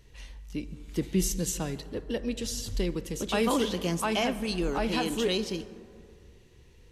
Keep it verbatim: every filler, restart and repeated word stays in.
The, the business side. Let, let me just stay with this. But you I've voted against I every have, European treaty.